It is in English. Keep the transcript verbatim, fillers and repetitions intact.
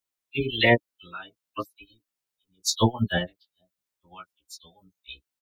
He let life proceed in its own direction toward its own fate.